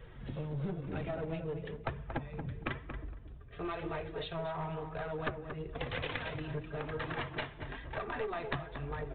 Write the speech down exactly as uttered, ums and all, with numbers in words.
I got away with it. Somebody likes the show, I almost got away with it. I need discovery. Somebody likes watching life.